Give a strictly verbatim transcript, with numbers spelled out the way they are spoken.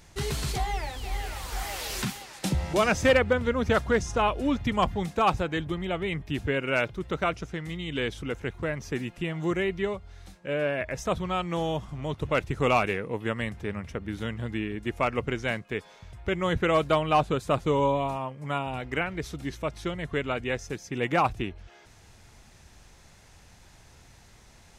Buonasera e benvenuti a questa ultima puntata del duemilaventi per Tutto Calcio Femminile sulle frequenze di T M V Radio. Eh, è stato un anno molto particolare, ovviamente non c'è bisogno di, di farlo presente. Per noi però da un lato è stato una grande soddisfazione quella di essersi legati